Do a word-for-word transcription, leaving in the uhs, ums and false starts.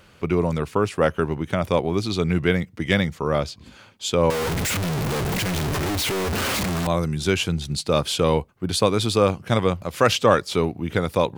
will do it on their first record, but we kind of thought, well, this is a new beginning for us. So changing the producer, a lot of the musicians and stuff. So we just thought this was a kind of a, a fresh start. So we kind of thought